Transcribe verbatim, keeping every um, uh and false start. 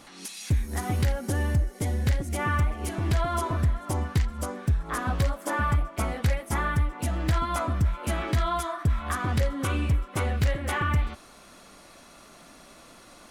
Like a bird in the sky, you know I will fly every time. You know, you know I believe every night.